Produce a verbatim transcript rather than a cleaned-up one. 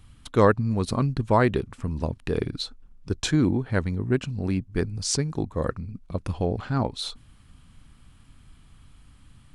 garden was undivided from Loveday's, the two having originally been the single garden of the whole house.